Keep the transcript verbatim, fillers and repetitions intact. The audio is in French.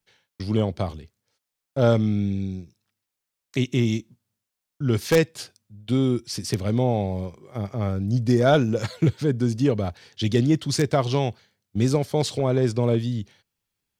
Je voulais en parler. Euh, et, et le fait de... C'est, c'est vraiment un, un idéal, le fait de se dire, bah, j'ai gagné tout cet argent, mes enfants seront à l'aise dans la vie,